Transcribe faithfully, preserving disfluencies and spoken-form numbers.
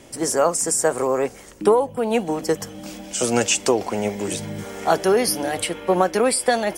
Связался с Авророй. Толку не будет. Что значит толку не будет? А то и значит. Поматросит она